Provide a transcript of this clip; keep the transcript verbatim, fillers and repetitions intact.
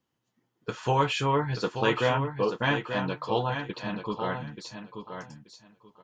The foreshore has a playground, boat ramp, and a Colac Botanical Garden.